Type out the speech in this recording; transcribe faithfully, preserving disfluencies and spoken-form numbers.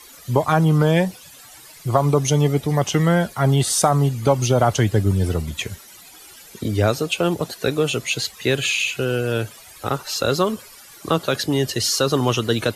bo ani my wam dobrze nie wytłumaczymy, ani sami dobrze raczej tego nie zrobicie. Ja zacząłem od tego, że przez pierwszy a, sezon, no tak mniej więcej sezon, może delikatnie